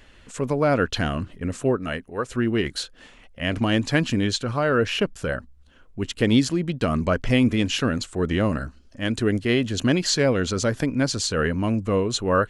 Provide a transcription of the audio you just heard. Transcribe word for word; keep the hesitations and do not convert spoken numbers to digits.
for the latter town in a fortnight or three weeks, and my intention is to hire a ship there, which can easily be done by paying the insurance for the owner, and to engage as many sailors as I think necessary among those who are